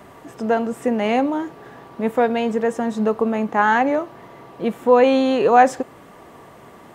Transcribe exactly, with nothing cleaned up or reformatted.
estudando cinema, me formei em direção de documentário e foi, eu acho que